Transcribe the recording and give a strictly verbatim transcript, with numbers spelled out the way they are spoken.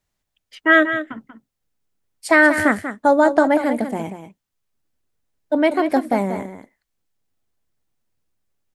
ชาชาค่ะเพราะว่าตองไม่ทานกาแฟตองไม่ทานกาแฟ